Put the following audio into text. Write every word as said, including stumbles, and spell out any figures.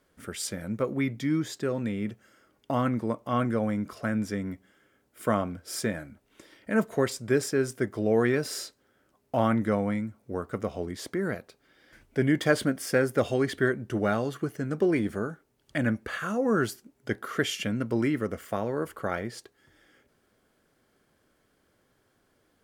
for sin, but we do still need on- ongoing cleansing from sin. And of course, this is the glorious, ongoing work of the Holy Spirit. The New Testament says the Holy Spirit dwells within the believer and empowers the Christian, the believer, the follower of Christ,